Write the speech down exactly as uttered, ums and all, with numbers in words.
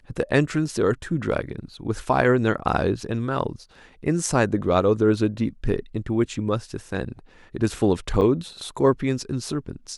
At the entrance there are two dragons, with fire in their eyes and mouths. Inside the grotto there is a deep pit, into which you must descend. It is full of toads, scorpions, and serpents.